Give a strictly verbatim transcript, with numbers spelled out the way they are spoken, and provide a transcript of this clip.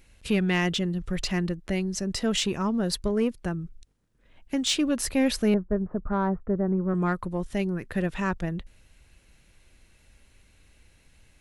She imagined and pretended things until she almost believed them, and she would scarcely have been surprised at any remarkable thing that could have happened.